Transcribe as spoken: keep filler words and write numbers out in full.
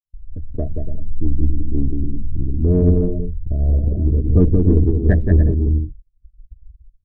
affect G D P even more, uh, you know, closer to the second